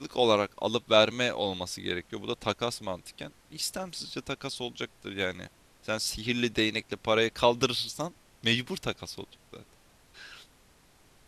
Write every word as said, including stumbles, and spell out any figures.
olarak alıp verme olması gerekiyor. Bu da takas mantıken. İstemsizce takas olacaktır yani. Sen sihirli değnekle parayı kaldırırsan mecbur takas olacak zaten.